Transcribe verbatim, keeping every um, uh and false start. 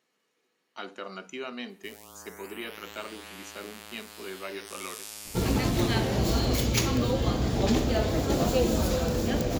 Alternativamente, se podría tratar de utilizar un tiempo de varios valores.